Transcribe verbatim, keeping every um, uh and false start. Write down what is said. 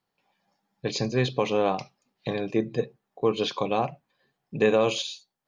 El centre disposarà, en el dit curs escolar, de dos